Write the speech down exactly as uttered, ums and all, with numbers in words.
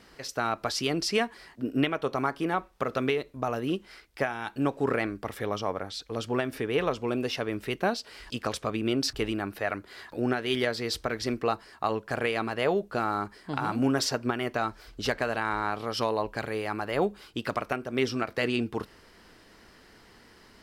aquesta paciència, anem a tota màquina, però també val a dir que no correm per fer les obres. Les volem fer bé, les volem deixar ben fetes i que els paviments quedin en ferm. Una d'elles és, per exemple, el carrer Amadeu, que uh-huh. en una setmaneta ja quedarà resolt el carrer Amadeu i que, per tant, també és una artèria important